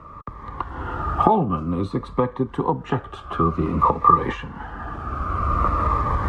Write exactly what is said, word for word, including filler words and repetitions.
Holman is expected to object to the incorporation.